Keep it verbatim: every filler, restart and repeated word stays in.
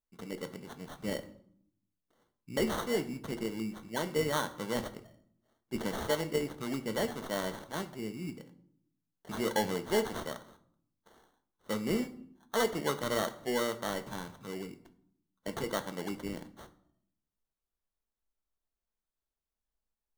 you can make up in this day. Make sure you take at least one day off for resting, because seven days per week of exercise is not good either. You get overexert yourself. For me, I like to work out about four or five times per week, and take off on the weekends.